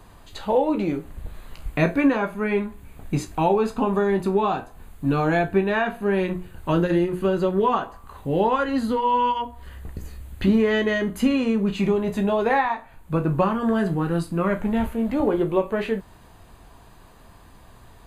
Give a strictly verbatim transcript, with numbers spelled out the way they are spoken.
Told you. Epinephrine is always converted into what? Norepinephrine under the influence of what? Cortisol. P N M T, which you don't need to know that. But the bottom line is, what does norepinephrine do when your blood pressure